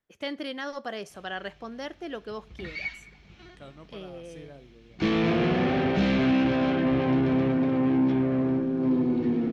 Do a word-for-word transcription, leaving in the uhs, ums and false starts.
Está entrenado para eso, para responderte lo que vos quieras. Claro, no para eh... hacer algo, digamos.